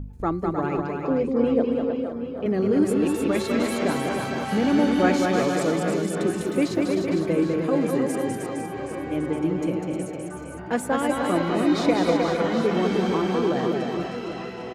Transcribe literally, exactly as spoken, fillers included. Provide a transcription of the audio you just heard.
From the right, who is kneeling. In a loose expressionist style, minimal brush strokes are used to efficiently convey the poses and the details. Aside from one shadow behind the woman on the left,